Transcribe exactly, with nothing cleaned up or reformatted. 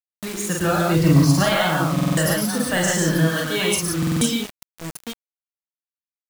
der blot vil demonstrere deres utilfredshed med regeringspolitik